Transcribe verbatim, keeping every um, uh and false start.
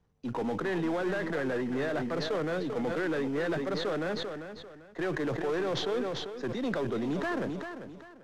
Y como creo en la igualdad, creo en la dignidad de las personas, y como creo en la dignidad de las personas, creo que los poderosos se tienen que autolimitar.